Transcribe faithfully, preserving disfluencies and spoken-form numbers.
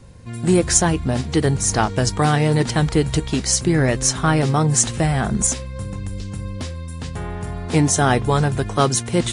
The excitement didn't stop as Brian attempted to keep spirits high amongst fans. Inside one of the club's pitch